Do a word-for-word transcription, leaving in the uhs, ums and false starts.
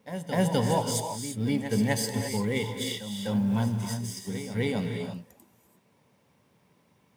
As the, As the wasps leave the nest to forage, the mantises will prey on them.